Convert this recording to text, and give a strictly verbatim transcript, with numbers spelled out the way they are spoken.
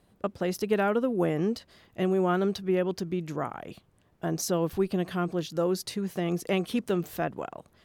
a place to get out of the wind, and we want them to be able to be dry. And so if we can accomplish those two things and keep them fed well,